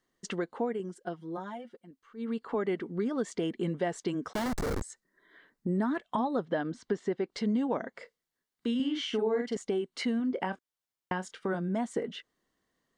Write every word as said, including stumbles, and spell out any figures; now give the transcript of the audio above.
recordings of live and pre-recorded real estate investing classes, not all of them specific to Newark. Be sure to stay tuned after for a message